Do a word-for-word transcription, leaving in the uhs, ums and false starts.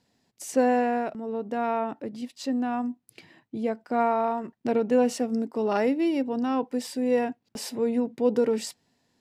Це молода дівчина, яка народилася в Миколаєві, і вона описує свою подорож з